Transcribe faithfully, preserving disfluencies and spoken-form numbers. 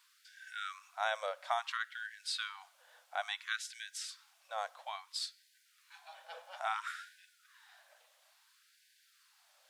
Um, I'm a contractor, and so I make estimates, not quotes. Uh,